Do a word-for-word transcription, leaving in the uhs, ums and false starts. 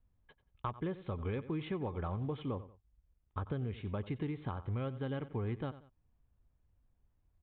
आपले सगळे पयशे वगडावन बसलो. आतां नशिबाची तरी साथ मेळत जाल्यार पळयता.